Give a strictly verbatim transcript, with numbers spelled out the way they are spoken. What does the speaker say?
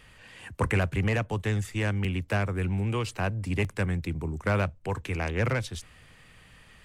porque la primera potencia militar del mundo está directamente involucrada, porque la guerra se está